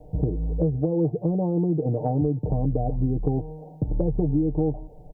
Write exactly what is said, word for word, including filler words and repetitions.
as well as unarmored and armored combat vehicles, special vehicles,